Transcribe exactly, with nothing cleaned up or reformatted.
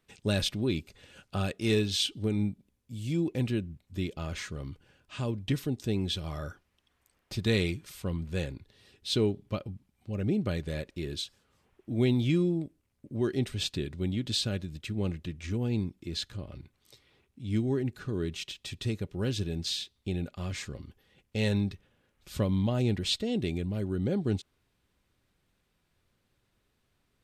last week, uh, is when you entered the ashram, how different things are today from then. So but what I mean by that is when you were interested, when you decided that you wanted to join ISKCON, you were encouraged to take up residence in an ashram. And from my understanding and my remembrance,